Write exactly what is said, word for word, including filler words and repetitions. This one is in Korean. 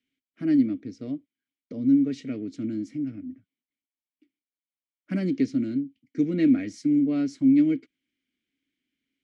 하나님 앞에서 떠는 것이라고 저는 생각합니다. 하나님께서는 그분의 말씀과 성령을